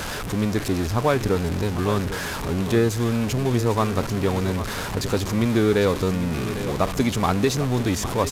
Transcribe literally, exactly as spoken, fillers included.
국민들께 이제 사과를 드렸는데, 물론 윤재순 총무비서관 같은 경우는 아직까지 국민들의 어떤 뭐 납득이 좀 안 되시는 부분도 있을 것 같습니다.